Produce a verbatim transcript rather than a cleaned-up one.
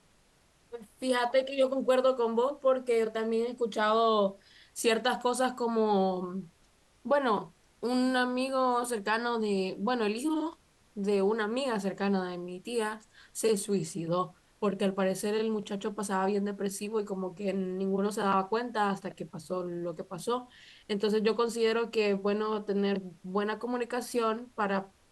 Pues fíjate que yo concuerdo con vos porque yo también he escuchado ciertas cosas como, bueno, un amigo cercano de, bueno, el hijo de una amiga cercana de mi tía se suicidó porque al parecer el muchacho pasaba bien depresivo y como que ninguno se daba cuenta hasta que pasó lo que pasó. Entonces yo considero que es bueno tener buena comunicación para